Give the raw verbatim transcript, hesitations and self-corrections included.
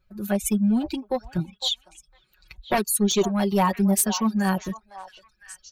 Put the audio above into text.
vai ser muito importante. Pode surgir um aliado nessa jornada.